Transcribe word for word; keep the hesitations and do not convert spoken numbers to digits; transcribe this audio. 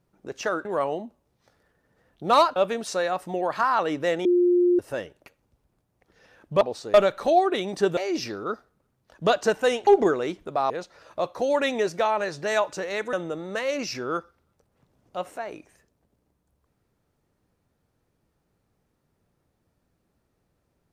the church in Rome, not of himself more highly than he to think, but, but according to the measure, but to think soberly, the Bible says, according as God has dealt to everyone the measure of faith.